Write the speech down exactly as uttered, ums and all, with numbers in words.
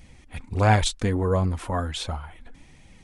At last they were on the far side.